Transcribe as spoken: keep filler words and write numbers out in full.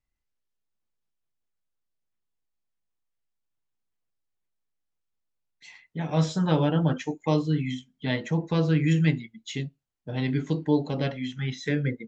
Ya aslında var ama çok fazla yüz yani çok fazla yüzmediğim için hani bir futbol kadar yüzmeyi sevmediğim